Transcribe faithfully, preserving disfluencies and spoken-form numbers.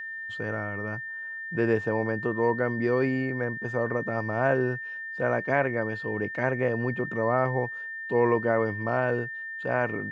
No sé, la verdad. Desde ese momento todo cambió y me he empezado a tratar mal. O sea, la carga me sobrecarga de mucho trabajo, todo lo que hago es mal. O sea,